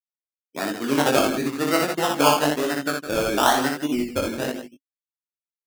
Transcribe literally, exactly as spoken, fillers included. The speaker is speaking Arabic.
يعني كلنا هيبقى عندنا خبره، بس واحده واحده هتلاقي نفسك العقل نفسه بيبقى انت